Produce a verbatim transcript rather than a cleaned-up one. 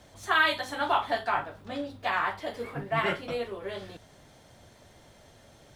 ใช่แต่ฉันต้องบอกเธอก่อนแบบไม่มีการ์ดเธอคือคนแรกที่ได้รู้เรื่องนี้